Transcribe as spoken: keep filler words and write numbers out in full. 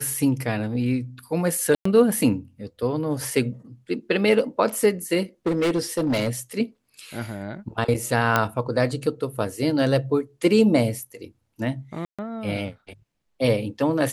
Sim, cara, e começando assim, eu tô no seg primeiro pode-se dizer primeiro semestre, Aham. mas a faculdade que eu tô fazendo ela é por trimestre, né. Ah. É é, então